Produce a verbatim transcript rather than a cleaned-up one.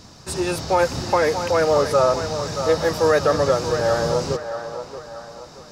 You just point, point, point one of those uh, infrared thermal guns in there.